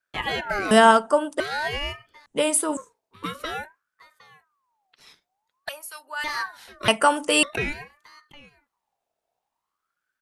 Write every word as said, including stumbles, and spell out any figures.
uh, công ty Đen Su là công ty